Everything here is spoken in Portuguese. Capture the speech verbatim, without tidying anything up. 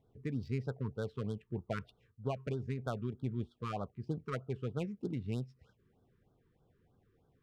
inteligência acontece somente por parte do apresentador que vos fala, porque sempre traz pessoas mais inteligentes